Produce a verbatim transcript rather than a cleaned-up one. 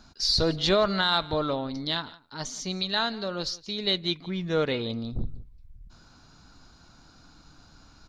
Soggiorna a Bologna assimilando lo stile di Guido Reni.